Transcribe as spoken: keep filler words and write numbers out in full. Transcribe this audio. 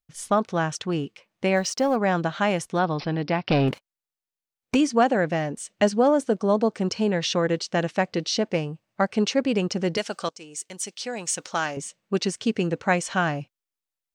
slumped last week, they are still around the highest levels in a decade. These weather events, as well as the global container shortage that affected shipping, are contributing to the difficulties in securing supplies, which is keeping the price high.